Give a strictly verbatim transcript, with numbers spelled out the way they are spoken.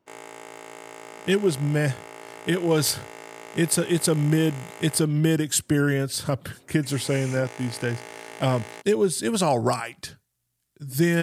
It was meh. It was, it's a, it's a mid, it's a mid experience. Kids are saying that these days. Um, it was, it was all right. Then